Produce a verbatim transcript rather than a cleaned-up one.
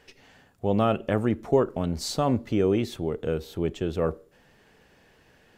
Well, not every port on some P O E sw uh, switches are